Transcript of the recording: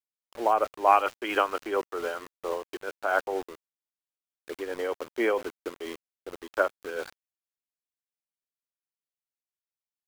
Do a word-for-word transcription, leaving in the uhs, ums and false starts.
a lot of a lot of speed on the field for them. So if you miss tackles and they get in the open field, it's going to be going to be tough to